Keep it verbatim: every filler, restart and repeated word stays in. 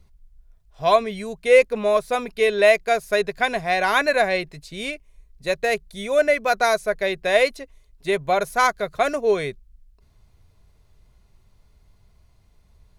हम यूकेक मौसमकेँ लय कऽ सदिखन हैरान रहैत छी जतय कियो नहि बता सकैत अछि जे वर्षा कखन होयत।